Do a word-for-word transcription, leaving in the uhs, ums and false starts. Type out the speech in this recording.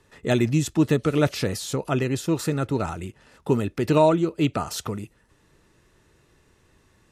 e alle dispute per l'accesso alle risorse naturali, come il petrolio e i pascoli.